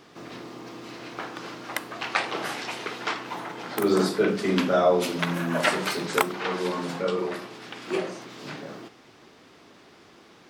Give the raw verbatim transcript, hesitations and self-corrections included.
So is this fifteen thousand six six eight total on the total? Yes.